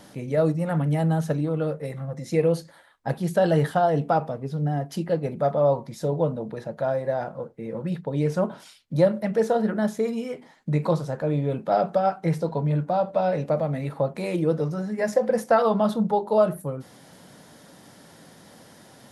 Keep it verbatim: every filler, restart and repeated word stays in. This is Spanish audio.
que ya hoy día en la mañana salió lo- en los noticieros, aquí está la hijada del Papa, que es una chica que el Papa bautizó cuando pues acá era o- eh, obispo y eso, ya han empezado a hacer una serie de cosas, acá vivió el Papa, esto comió el Papa, el Papa me dijo aquello, otro. Entonces ya se ha prestado más un poco al folclore